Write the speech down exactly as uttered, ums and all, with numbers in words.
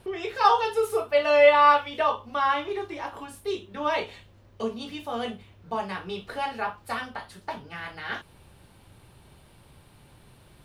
มีเข้ากันสุดๆไปเลยอ่ะมีดอกไม้มีดนตรีอะคูสติกด้วยโอ้นี่พี่เฟิร์นบอลน่ะมีเพื่อนรับจ้างตัดชุดแต่งงานนะ